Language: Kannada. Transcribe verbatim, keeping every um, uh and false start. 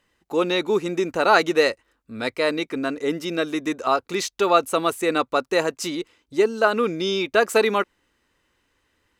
ಕೊನೆಗೂ ಹಿಂದಿನ್ ಥರ ಆಗಿದೆ. ಮೆಕ್ಯಾನಿಕ್ ನನ್ ಎಂಜಿನ್ನಲ್ಲಿದ್ದಿದ್ ಆ ಕ್ಲಿಷ್ಟವಾದ್ ಸಮಸ್ಯೆನ ಪತ್ತೆಹಚ್ಚಿ ಎಲ್ಲನೂ ನೀಟಾಗ್ ಸರಿ ಮಾಡ್